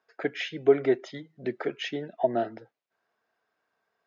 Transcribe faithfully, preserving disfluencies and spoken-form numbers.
Kochi Bolgati de Cochin en Inde.